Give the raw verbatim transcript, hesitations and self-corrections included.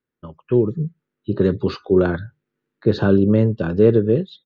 nocturn i crepuscular que s'alimenta d'herbes